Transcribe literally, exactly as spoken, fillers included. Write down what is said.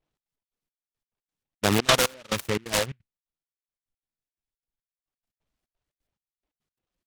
Dame una breve reseña de